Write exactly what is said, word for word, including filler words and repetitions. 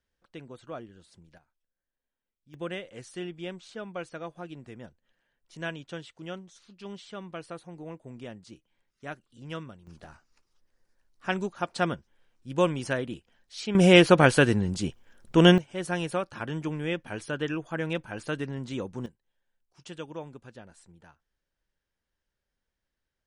된 것으로 알려졌습니다. 이번에 에스엘비엠 시험 발사가 확인되면 지난 이천십구 년 수중 시험 발사 성공을 공개한 지 약 이 년 만입니다. 한국 합참은 이번 미사일이 심해에서 발사됐는지 또는 해상에서 다른 종류의 발사대를 활용해 발사됐는지 여부는 구체적으로 언급하지 않았습니다.